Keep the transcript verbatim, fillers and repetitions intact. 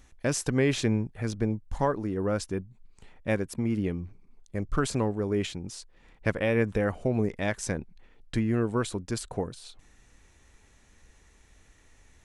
Estimation has been partly arrested at its medium, and personal relations have added their homely accent to universal discourse.